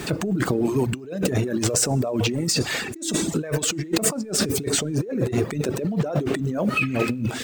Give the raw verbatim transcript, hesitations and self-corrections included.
pública ou durante a realização da audiência, isso leva o sujeito a fazer as reflexões dele, de repente até mudar de opinião em algum